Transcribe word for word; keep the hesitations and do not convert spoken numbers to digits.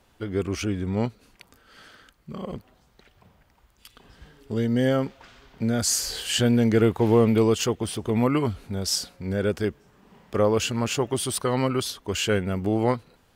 Gerų žaidimų. Nu, laimėjom, nes šiandien gerai kovojom dėl atšokusių kamuolių, nes neretai pralošėm atšokusius kamuolius, ko šiandien nebuvo.